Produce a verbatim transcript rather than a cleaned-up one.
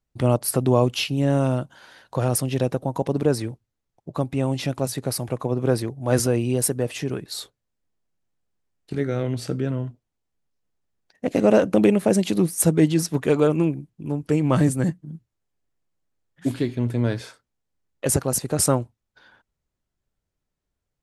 O campeonato estadual tinha correlação direta com a Copa do Brasil. O campeão tinha classificação para a Copa do Brasil, mas aí a C B F tirou isso. Que legal, eu não sabia não. É que agora também não faz sentido saber disso, porque agora não, não tem mais, né? O que que não tem mais? Essa classificação.